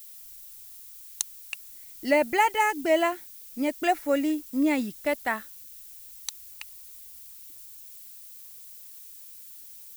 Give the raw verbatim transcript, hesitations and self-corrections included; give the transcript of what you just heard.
Le Bladagbe la, nye kple foli miayi keta.